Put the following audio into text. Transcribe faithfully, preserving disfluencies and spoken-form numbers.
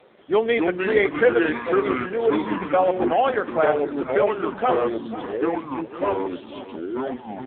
You'll need the creativity and ingenuity you develop in all your classes to build your colors.